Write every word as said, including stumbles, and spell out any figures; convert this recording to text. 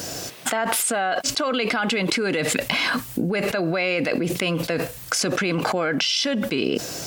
That's uh, totally counterintuitive with the way that we think the Supreme Court should be.